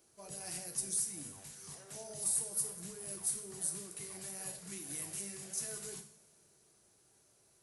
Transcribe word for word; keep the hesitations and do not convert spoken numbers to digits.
But I had to see all sorts of weird tools looking at me and interrogate.